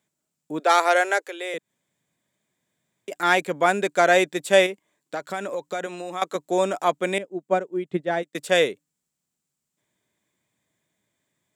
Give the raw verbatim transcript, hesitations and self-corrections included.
उदाहरणक लेल, जँ व्यक्ति आँखि बन्द करैत छै तखन ओकर मुँहक कोन अपने ऊपर उठि जाइत छै।